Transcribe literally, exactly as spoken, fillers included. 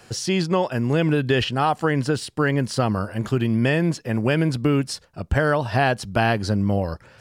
Seasonal and limited edition offerings this spring and summer, including men's and women's boots, apparel, hats, bags, and more.